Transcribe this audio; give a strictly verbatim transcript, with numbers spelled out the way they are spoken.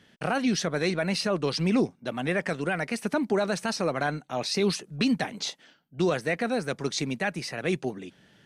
Ràdio Sabadell va néixer el dos mil u, de manera que durant aquesta temporada està celebrant els seus vint anys, dues dècades de proximitat i servei públic.